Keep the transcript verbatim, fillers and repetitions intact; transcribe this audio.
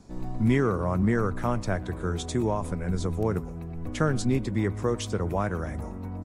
Mirror-on-mirror contact occurs too often and is avoidable. Turns need to be approached at a wider angle.